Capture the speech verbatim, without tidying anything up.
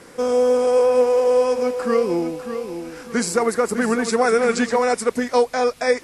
Oh, the crew. This is how it's got to be. Release your mind and energy going out to the P O L A